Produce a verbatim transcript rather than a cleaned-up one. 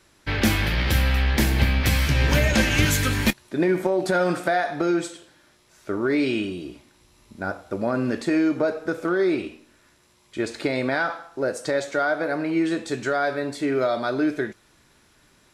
The new Fulltone Fat Boost three. Not the one, the two, but the three. Just came out. Let's test drive it. I'm going to use it to drive into uh, my Luther.